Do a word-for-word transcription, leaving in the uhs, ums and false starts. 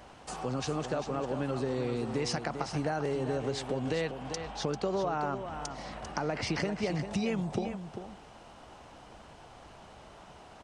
Pues nos hemos quedado con algo menos de, de esa capacidad de, de responder, sobre todo a, a la exigencia en tiempo